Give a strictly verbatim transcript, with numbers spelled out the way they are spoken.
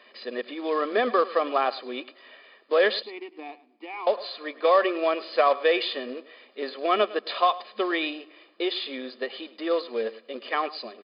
And if you will remember from last week, Blair stated that doubts regarding one's salvation is one of the top three issues that he deals with in counseling.